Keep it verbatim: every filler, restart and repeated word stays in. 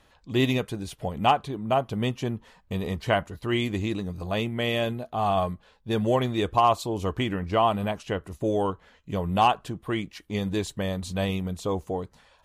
leading up to this point. Not to not to mention in, in chapter three, the healing of the lame man, um, them warning the apostles, or Peter and John in Acts chapter four, you know, not to preach in this man's name and so forth.